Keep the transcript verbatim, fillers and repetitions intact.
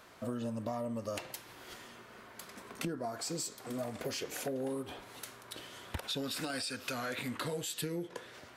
levers on the bottom of the gearboxes, and then we'll push it forward. So it's nice that uh, it can coast too.